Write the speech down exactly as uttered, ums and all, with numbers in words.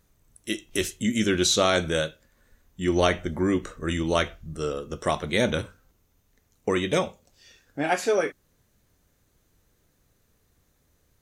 if you either decide that you like the group or you like the, the propaganda, or you don't. I mean, I feel like